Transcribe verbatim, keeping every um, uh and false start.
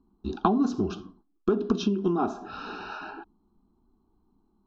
А у нас можно. По этой причине у нас